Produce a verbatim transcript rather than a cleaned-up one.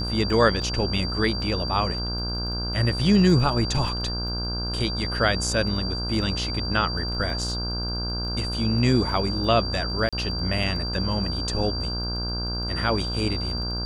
Fyodorovich told me a great deal about it. And if you knew how he talked," Katya cried suddenly with feeling she could not repress. "If you knew how he loved that wretched man at the moment he told me, and how he hated him,